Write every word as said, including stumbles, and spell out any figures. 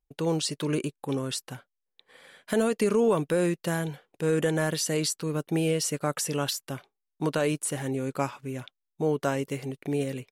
tunsi tuli ikkunoista. Hän hoiti ruuan pöytään, pöydän ääressä istuivat mies ja kaksi lasta, mutta itse hän joi kahvia, muuta ei tehnyt mieli.